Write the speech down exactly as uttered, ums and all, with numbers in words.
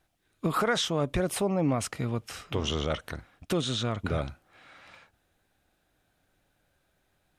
Хорошо, операционной маской. Вот. Тоже жарко. Тоже жарко. Да.